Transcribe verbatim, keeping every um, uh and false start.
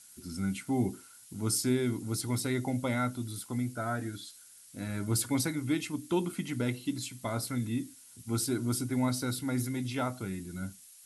né? Tipo, você, você consegue acompanhar todos os comentários, é, você consegue ver, tipo, todo o feedback que eles te passam ali, você, você tem um acesso mais imediato a ele, né?